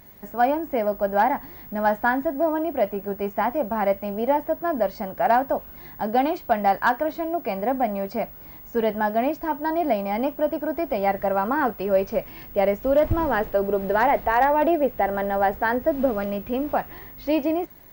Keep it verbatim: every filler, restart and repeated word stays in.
સ્વયંસેવકો દ્વારા નવા સાંસદ ભવનની પ્રતિકૃતિ સાથે ભારતની વિરાસતના દર્શન કરાવતો આ ગણેશ પંડાલ આકર્ષણનું કેન્દ્ર બન્યું છે। સુરતમાં ગણેશ સ્થાપનાને લઈને અનેક પ્રતિકૃતિ તૈયાર કરવામાં આવતી હોય છે, ત્યારે સુરતમાં વાસ્તવ ગ્રુપ દ્વારા તારાવાડી વિસ્તારમાં નવા સાંસદ ભવનની થીમ પર શ્રીજીની